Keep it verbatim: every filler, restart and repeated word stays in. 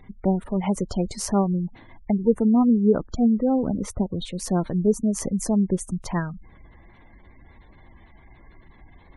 Therefore hesitate to sell me, and with the money you obtain go and establish yourself in business in some distant town.